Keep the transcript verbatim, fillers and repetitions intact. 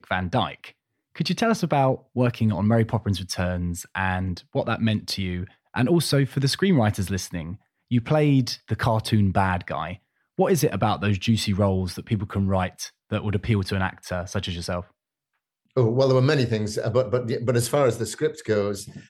Van Dyke. Could you tell us about working on Mary Poppins Returns and what that meant to you? And also for the screenwriters listening, you played the cartoon bad guy. What is it about those juicy roles that people can write that would appeal to an actor such as yourself? Oh, well, there were many things, but but but as far as the script goes,